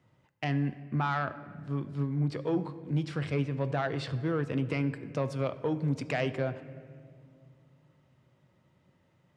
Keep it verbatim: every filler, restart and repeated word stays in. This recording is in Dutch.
En, maar we, we moeten ook niet vergeten wat daar is gebeurd. En ik denk dat we ook moeten kijken